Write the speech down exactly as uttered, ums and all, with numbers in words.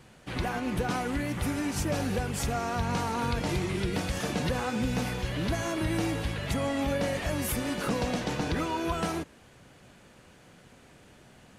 让大雨提前让下雨，让你让你终为恩司空。